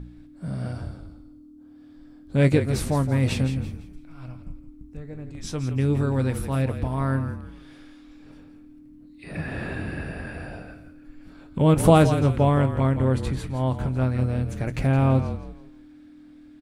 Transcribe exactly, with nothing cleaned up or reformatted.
Uh, so they get this formation. I don't know. They're gonna do some maneuver where they fly to barn. Yeah. The one flies in the barn. The barn door's too small. Comes on the other end. It's got a cow.